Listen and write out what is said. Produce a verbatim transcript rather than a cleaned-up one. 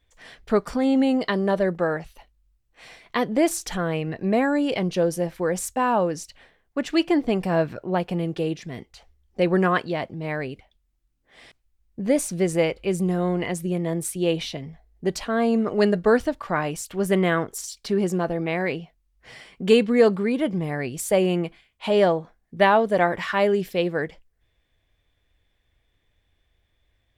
proclaiming another birth. At this time, Mary and Joseph were espoused, which we can think of like an engagement. They were not yet married. This visit is known as the Annunciation, the time when the birth of Christ was announced to his mother Mary. Gabriel greeted Mary, saying, "Hail, thou that art highly favored."